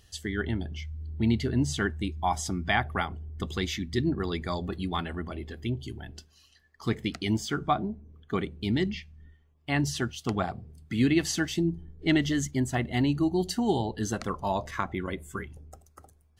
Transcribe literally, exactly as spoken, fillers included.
for your image. We need to insert the awesome background, the place you didn't really go, but you want everybody to think you went. Click the Insert button, go to Image, and search the web. Beauty of searching images inside any Google tool is that they're all copyright free.